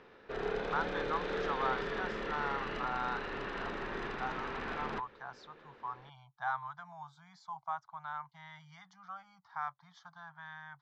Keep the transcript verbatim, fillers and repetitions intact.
من پدرام کشاورزی هستم و قرار دارم با کسرا طوفانی در مورد موضوعی صحبت کنم که یه جورایی تبدیل شده به